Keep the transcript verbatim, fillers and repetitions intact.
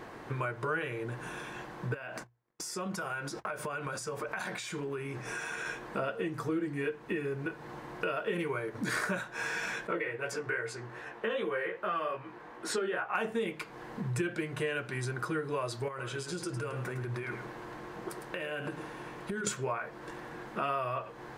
in my brain that sometimes I find myself actually uh, including it in, uh, anyway. Okay, that's embarrassing. Anyway, um, so yeah, I think dipping canopies in clear gloss varnish is just a dumb thing to do. And here's why. Uh,